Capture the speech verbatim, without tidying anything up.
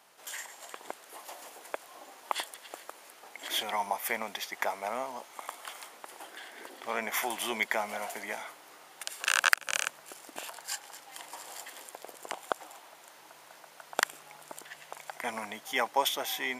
Δεν ξέρω αν φαίνονται στη κάμερα. Τώρα είναι full zoom η κάμερα, παιδιά. Κανονική απόσταση